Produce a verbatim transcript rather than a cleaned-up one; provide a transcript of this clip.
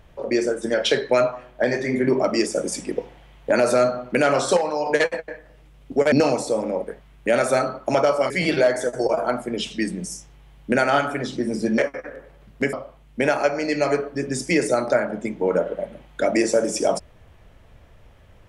Abuse and me a check one. Anything to do, abuse and the give up. You understand? Me not no sound out there. Well, no sound out there. You understand? I'm not going to feel like say for unfinished business. Me not unfinished business with me. Me, me not, I mean, even have the, the space and time to think about that right now. Because basically, this